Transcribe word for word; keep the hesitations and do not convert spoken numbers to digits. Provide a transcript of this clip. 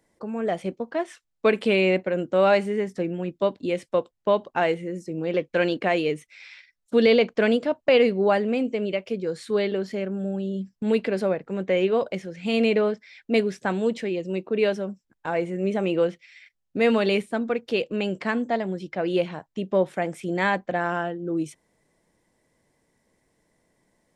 como las épocas, porque de pronto a veces estoy muy pop y es pop pop, a veces estoy muy electrónica y es full electrónica, pero igualmente mira que yo suelo ser muy, muy crossover, como te digo, esos géneros me gusta mucho y es muy curioso. A veces mis amigos me molestan porque me encanta la música vieja, tipo Frank Sinatra, Luis